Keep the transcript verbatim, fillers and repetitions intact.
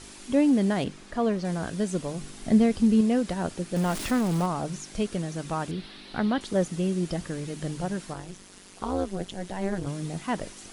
During the night, colors are not visible, and there can be no doubt that the nocturnal moths, taken as a body, are much less gaily decorated than butterflies, all of which are diurnal in their habits.